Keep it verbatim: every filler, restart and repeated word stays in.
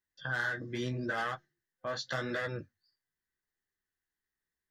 had been the first London